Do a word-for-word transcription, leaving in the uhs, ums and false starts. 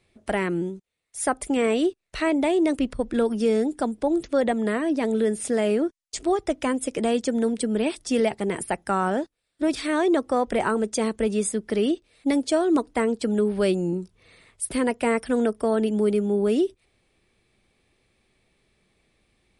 ប្រាំសប្តាហ៍ថ្ងៃផែនដីនិងពិភពលោកយើងកំពុងធ្វើដំណើរយ៉ាងលឿនស្លេវឆ្ពោះទៅកាន់សេចក្តីជំនុំជម្រះជាលក្ខណៈសកលរួចហើយនគរព្រះអង្គម្ចាស់ព្រះយេស៊ូវគ្រីស្ទនឹងចូលមកតាំងជំនួសវិញស្ថានភាពក្នុងនគរនីមួយៗ